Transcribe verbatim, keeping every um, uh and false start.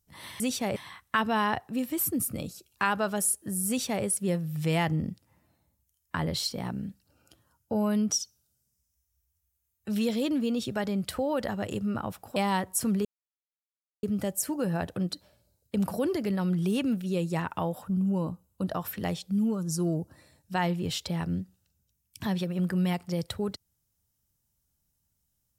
sicher. Aber wir wissen es nicht. Aber was sicher ist, wir werden alle sterben. Und wir reden wenig über den Tod, aber eben aufgrund er zum Leben dazugehört. Und im Grunde genommen leben wir ja auch nur und auch vielleicht nur so, weil wir sterben. Habe ich aber eben gemerkt, der Tod